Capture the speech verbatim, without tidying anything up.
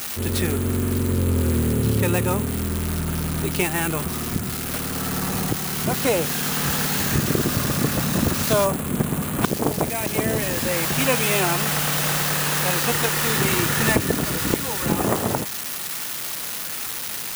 The two. Okay, let go. They can't handle. Okay. So what we got here is a P W M that is hooked up to the connector for the fuel route.